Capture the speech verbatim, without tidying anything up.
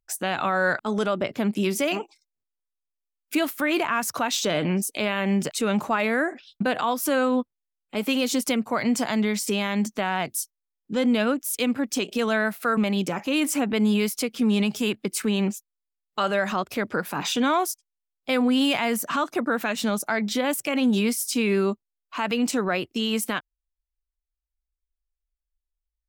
that are a little bit confusing, feel free to ask questions and to inquire. But also, I think it's just important to understand that the notes in particular for many decades have been used to communicate between other healthcare professionals. And we as healthcare professionals are just getting used to having to write these not